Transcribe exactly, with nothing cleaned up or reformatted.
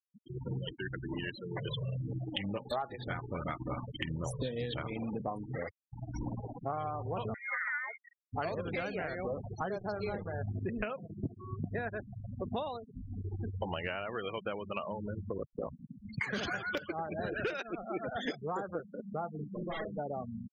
like three hundred meters, so we're just you not rocket snap on that though. Stay in the bunker. Uh, what? Oh, I just had a nightmare. I just had a nightmare. Yep. Yeah. But Paul. Oh my god! I really hope that wasn't an omen. So let's go. Driver, driver, that um.